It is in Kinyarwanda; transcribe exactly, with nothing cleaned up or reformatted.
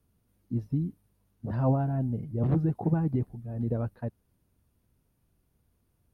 Izi Ntawalane yavuze ko bagiye kuganira bakareba